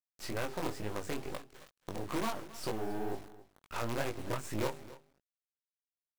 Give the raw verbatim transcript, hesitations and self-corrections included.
違うかもしれませんけど、僕はそう考えてますよ。